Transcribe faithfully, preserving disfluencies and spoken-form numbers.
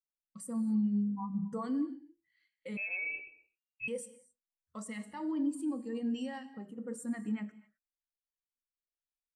o sea, un montón. Eh, y es, o sea, está buenísimo que hoy en día cualquier persona tiene